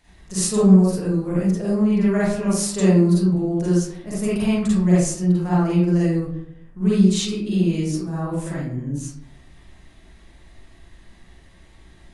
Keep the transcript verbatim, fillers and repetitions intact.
The storm was over, and only the rattle of stones and boulders as they came to rest in the valley below reached the ears of our friends.